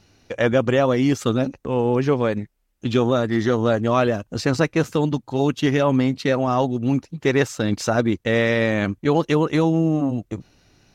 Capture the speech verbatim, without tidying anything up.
É Gabriel, é isso, né? Ô, Giovanni. Giovanni, Giovanni, olha, essa questão do coach realmente é um, algo muito interessante, sabe? É, eu, eu, eu,